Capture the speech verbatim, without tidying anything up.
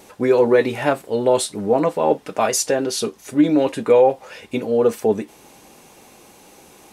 We already have lost one of our bystanders, so three more to go in order for the